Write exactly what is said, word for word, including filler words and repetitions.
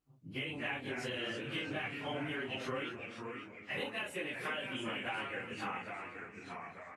getting back into, getting back home here in Detroit, I think that's going to kind of be my factor at the top.